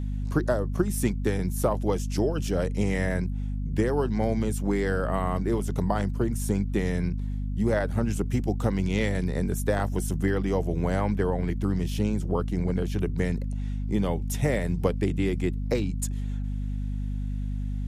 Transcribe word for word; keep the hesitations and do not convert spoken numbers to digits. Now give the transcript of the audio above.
pre- uh, precinct in Southwest Georgia, and there were moments where um, it was a combined precinct, and you had hundreds of people coming in, and the staff was severely overwhelmed. There were only three machines working when there should have been, you know, ten, but they did get eight.